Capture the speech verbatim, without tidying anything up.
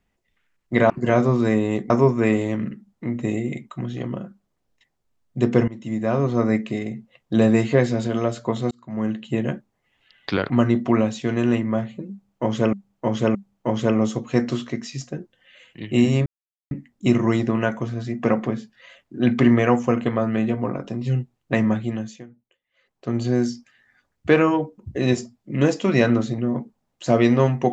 Gra- grado de, grado de, de, ¿cómo se llama? De permitividad, o sea, de que le dejes hacer las cosas como él quiera. Claro, Manipulación en la imagen, o sea, o sea, o sea, los objetos que existen. ujú, Y, y ruido, una cosa así, pero pues el primero fue el que más me llamó la atención, la imaginación. Entonces, pero es- no estudiando, sino sabiendo un poco